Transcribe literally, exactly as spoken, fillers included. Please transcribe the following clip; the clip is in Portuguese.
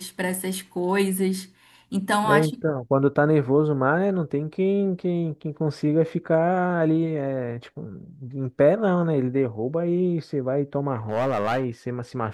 para essas coisas. Então, eu É, acho então, quando tá nervoso mais, não tem quem, quem, quem consiga ficar ali, é, tipo, em pé não, né? Ele derruba e você vai e toma rola lá e você se